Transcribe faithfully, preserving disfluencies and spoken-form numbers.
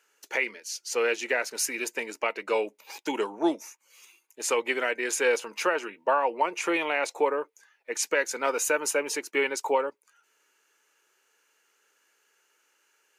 payments. So as you guys can see, this thing is about to go through the roof. And so give you an idea, it says from Treasury, borrowed one trillion dollars last quarter, expects another seven hundred seventy-six billion dollars this quarter.